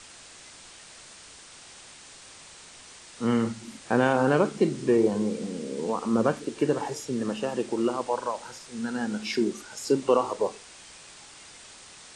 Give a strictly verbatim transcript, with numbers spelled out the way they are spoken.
إمم. أنا أنا باكتب يعني وأمّا باكتب كده باحس إن مشاعري كلّها برّه وحاسس إن أنا مكشوف، حسّيت برهبة.